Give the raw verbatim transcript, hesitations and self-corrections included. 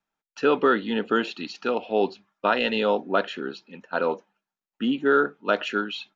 Tilburg University still holds biennial lectures entitled Beeger Lectures.